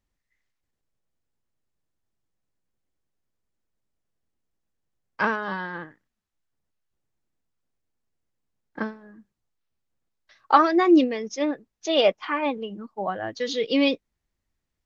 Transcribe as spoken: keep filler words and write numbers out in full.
啊嗯。哦，那你们这这也太灵活了，就是因为